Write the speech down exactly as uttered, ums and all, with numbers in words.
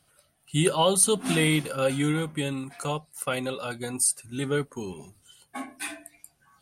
He also played a European Cup final against Liverpool.